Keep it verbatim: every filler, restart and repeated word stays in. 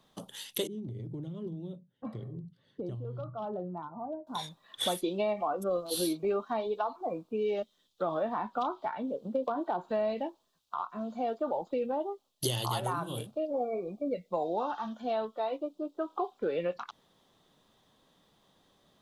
cái ý nghĩa của nó luôn á, kiểu Chị trời chưa ơi. có coi lần nào hết á Thành, mà chị nghe mọi người review hay lắm này kia, rồi hả có cả những cái quán cà phê đó họ ăn theo cái bộ phim đó đó, Dạ họ dạ đúng làm rồi. những cái những cái dịch vụ á, ăn theo cái cái cái, cái cốt truyện rồi tạo